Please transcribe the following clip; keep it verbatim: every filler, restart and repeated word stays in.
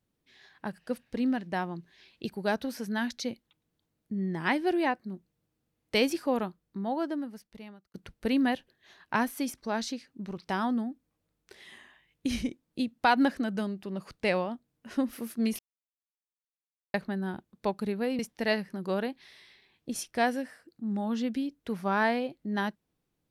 а какъв пример давам. И когато осъзнах, че най-вероятно тези хора могат да ме възприемат като пример, аз се изплаших брутално и, и паднах на дъното на хотела в мисли. Бяхме на покрива и изстрелях нагоре и си казах, може би това е начин